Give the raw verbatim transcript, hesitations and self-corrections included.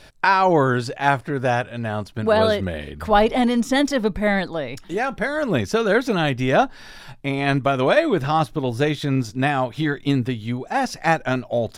hours after that announcement well, was made. Quite an incentive, apparently. Yeah, apparently. So there's an idea. And by the way, with hospitalizations now here in the U S at an all-time